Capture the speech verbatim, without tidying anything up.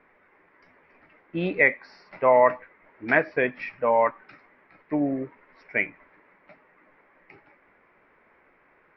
ex.message.toString.